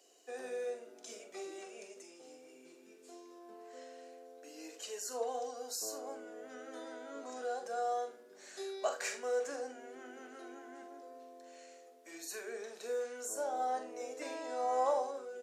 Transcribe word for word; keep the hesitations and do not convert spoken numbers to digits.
gibi değil, bir kez olsun buradan bakmadın. Üzüldüm zannediyor